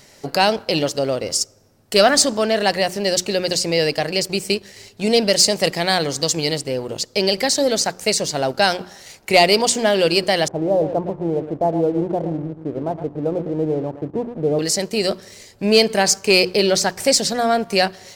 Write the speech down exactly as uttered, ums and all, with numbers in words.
Ucán en Los Dolores, que van a suponer la creación de dos kilómetros y medio de carriles bici y una inversión cercana a los dos millones de euros. En el caso de los accesos a la Ucán, crearemos una glorieta en la salida del campus universitario y un carril bici de más de kilómetro y medio de longitud de doble sentido, mientras que en los accesos a Navantia